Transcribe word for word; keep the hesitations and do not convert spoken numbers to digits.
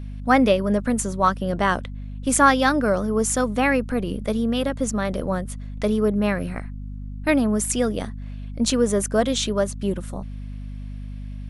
One day when the prince was walking about, he saw a young girl who was so very pretty that he made up his mind at once that he would marry her. Her name was Celia, and she was as good as she was beautiful.